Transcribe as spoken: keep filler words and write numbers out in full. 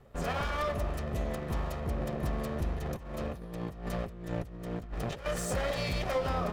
Just say hello.